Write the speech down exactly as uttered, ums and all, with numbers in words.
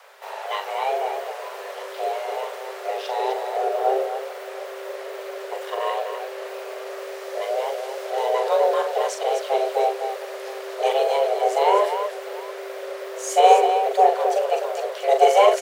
C'est tout le critique technique. Le désert,